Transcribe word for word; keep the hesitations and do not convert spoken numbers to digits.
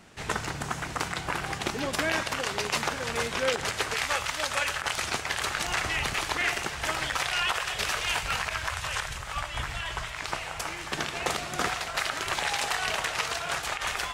Come on, grab. Come on, Andrew. Come on, Andrew. Come on, come on, buddy.